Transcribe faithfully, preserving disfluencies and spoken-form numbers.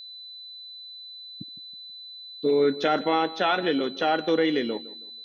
तो चार पांच, चार ले लो, चार तोरई ले लो।